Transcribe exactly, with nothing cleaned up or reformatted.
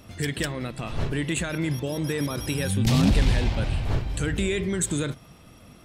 फिर क्या होना था, ब्रिटिश आर्मी बॉम्ब दे मारती है सुल्तान के महल पर। अड़तीस मिनट्स गुजर